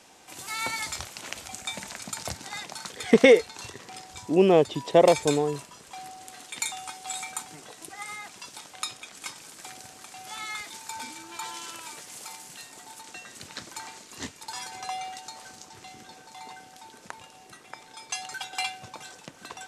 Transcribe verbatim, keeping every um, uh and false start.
Una chicharra sonó ahí.